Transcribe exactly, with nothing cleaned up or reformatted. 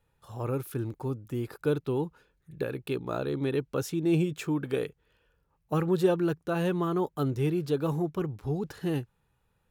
Horror film को देखकर तो डर के मारे मेरे पसीने ही छूट गए और मुझे अब लगता है मानो अंधेरी जगहों पर भूत हैं।